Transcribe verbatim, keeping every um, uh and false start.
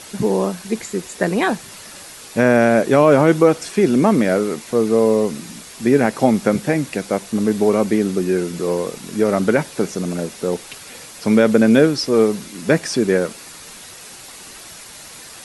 på riksutställningar? Eh, ja, jag har ju börjat filma mer för att det är det här content-tänket att man vill både ha bild och ljud och göra en berättelse när man är ute. Och som webben är nu så växer ju det